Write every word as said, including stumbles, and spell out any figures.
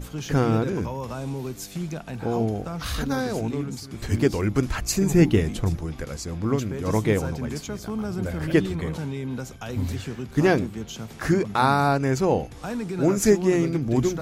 프리카는 어, 하나의 언어를 되게 넓은 닫힌 세계처럼 보일 때가 있어요. 물론 여러 개의 언어가 있습니다. 네, 그게 두 개요. 음. 그냥 그 안에서 온 세계에 있는 모든